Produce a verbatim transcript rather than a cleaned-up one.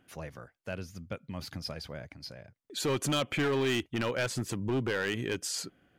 flavor. That is the b- most concise way I can say it. So it's not purely, you know, essence of blueberry. It's